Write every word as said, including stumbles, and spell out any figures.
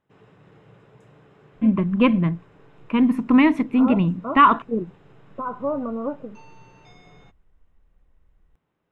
جدا جدا. كان ب ستمية وستين اه جنيه اه بتاع اطفال. بتاع اطفال، ما انا رحت.